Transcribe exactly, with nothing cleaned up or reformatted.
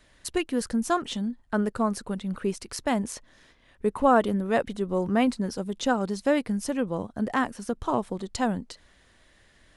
Conspicuous consumption, and the consequent increased expense required in the reputable maintenance of a child is very considerable, and acts as a powerful deterrent.